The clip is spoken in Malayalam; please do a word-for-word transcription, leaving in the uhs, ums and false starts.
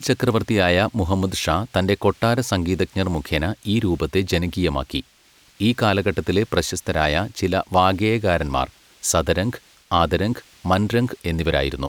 ചക്രവർത്തിയായ മുഹമ്മദ് ഷാ തന്റെ കൊട്ടാര സംഗീതജ്ഞർ മുഖേന ഈ രൂപത്തെ ജനകീയമാക്കി. ഈ കാലഘട്ടത്തിലെ പ്രശസ്തരായ ചില വാഗ്ഗേയകാരന്മാർ സദരംഗ്, ആദരംഗ്, മൻരംഗ് എന്നിവരായിരുന്നു.